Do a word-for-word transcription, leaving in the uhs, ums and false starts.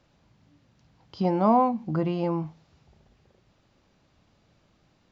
кино гримм